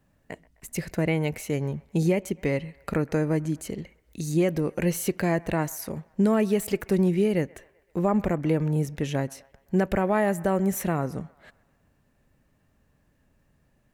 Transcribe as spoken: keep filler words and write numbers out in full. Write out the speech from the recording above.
Стихотворение Ксении. «Я теперь крутой водитель. Еду, рассекая трассу. Ну а если кто не верит, вам проблем не избежать. На права я сдал не сразу.